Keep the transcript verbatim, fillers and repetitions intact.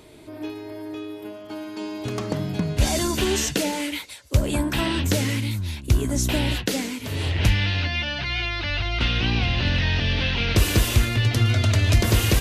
Quiero buscar, voy a encontrar y despertar.